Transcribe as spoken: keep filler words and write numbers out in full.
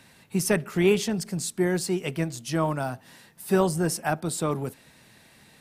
He said creation's conspiracy against Jonah fills this episode with